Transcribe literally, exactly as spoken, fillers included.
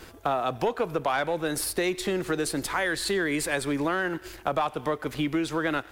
uh, a book of the Bible, then stay tuned for this entire series as we learn about the book of Hebrews. We're going to